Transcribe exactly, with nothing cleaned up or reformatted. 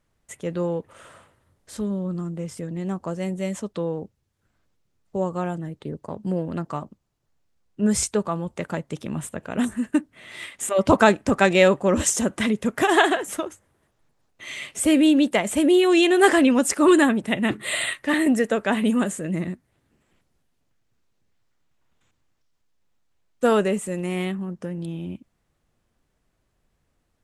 ですけど、そうなんですよね。なんか全然外怖がらないというか、もうなんか虫とか持って帰ってきます。だからそう、トカ、トカゲを殺しちゃったりとかそう、セミみたい、セミを家の中に持ち込むなみたいな感じとかありますね。そうですね、本当に。